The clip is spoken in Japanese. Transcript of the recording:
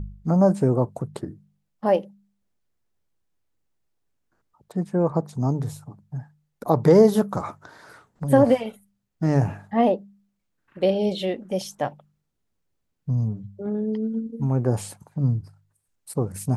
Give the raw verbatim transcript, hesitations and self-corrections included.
ななじゅうが古希。はい。はちじゅうはちなんでしょうね。あ、ベージュか。もういいや。そうです。ええ。はい。ベージュでした。うん。うーん。思い出した。うん。そうですね。